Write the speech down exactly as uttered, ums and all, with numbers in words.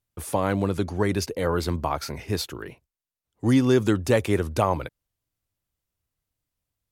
define one of the greatest eras in boxing history. Relive their decade of dominance.